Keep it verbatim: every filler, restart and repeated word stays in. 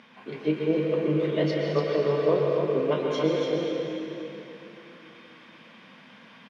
Il découvre une fresque représentant le martyre